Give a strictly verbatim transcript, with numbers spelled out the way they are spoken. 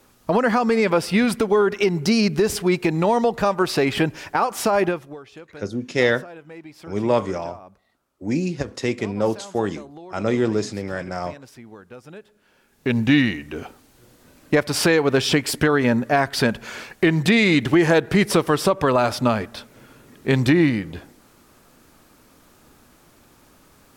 I wonder how many of us use the word indeed this week in normal conversation outside of worship. Because we care, and we love y'all. We have taken notes for you. I know you're listening right now. Word, doesn't it? Indeed. You have to say it with a Shakespearean accent. Indeed, we had pizza for supper last night. Indeed.